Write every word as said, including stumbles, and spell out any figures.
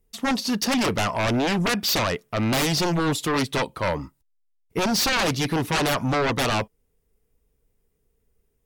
just wanted to tell you about our new website, amazing war stories dot com. Inside you can find out more about our